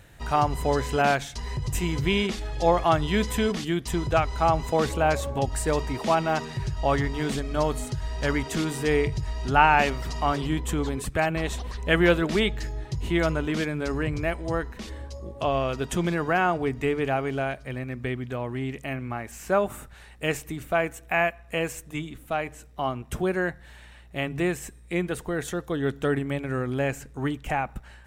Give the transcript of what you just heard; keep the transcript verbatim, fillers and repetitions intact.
com forward slash TV or on YouTube, youtube.com forward slash Boxeo Tijuana. All your news and notes every Tuesday live on YouTube in Spanish. Every other week here on the Leave It in the Ring Network, uh, the two-minute round with David Avila, Elena Baby Doll Reed, and myself, S D Fights at S D Fights on Twitter. And this, In the Square Circle, your thirty-minute or less recap